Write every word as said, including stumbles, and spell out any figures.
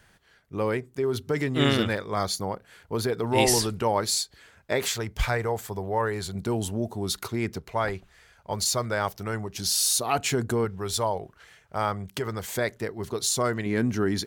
Louis. There was bigger news mm. in that last night, was that the roll yes. of the dice actually paid off for the Warriors, and Dills Walker was cleared to play on Sunday afternoon, which is such a good result, um, given the fact that we've got so many injuries